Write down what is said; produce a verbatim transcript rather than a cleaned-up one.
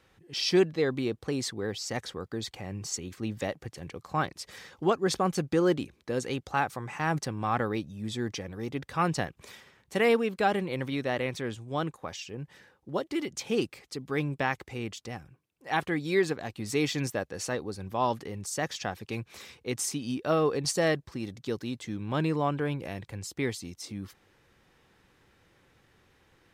Should there be a place where sex workers can safely vet potential clients? What responsibility does a platform have to moderate user-generated content? Today, we've got an interview that answers one question. What did it take to bring Backpage down? After years of accusations that the site was involved in sex trafficking, its C E O instead pleaded guilty to money laundering and conspiracy to